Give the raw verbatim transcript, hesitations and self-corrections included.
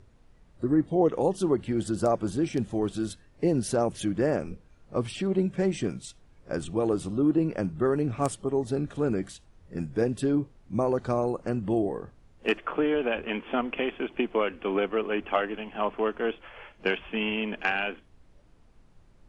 The report also accuses opposition forces in South Sudan of shooting patients, as well as looting and burning hospitals and clinics in Bentiu, Malakal, and Bor. It's clear that in some cases people are deliberately targeting health workers. They're seen as